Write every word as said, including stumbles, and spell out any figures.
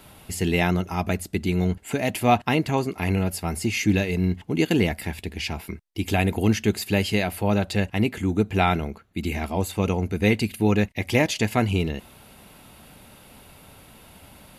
Lern- und Arbeitsbedingungen für etwa eintausendeinhundertzwanzig SchülerInnen und ihre Lehrkräfte geschaffen. Die kleine Grundstücksfläche erforderte eine kluge Planung. Wie die Herausforderung bewältigt wurde, erklärt Stefan Hähnel.